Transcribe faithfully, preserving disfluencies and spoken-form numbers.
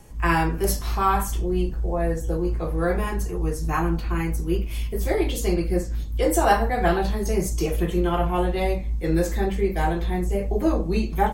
Um, this past week was the week of romance. It was Valentine's week. It's very interesting because in South Africa, Valentine's Day is definitely not a holiday. In this country, Valentine's Day, although we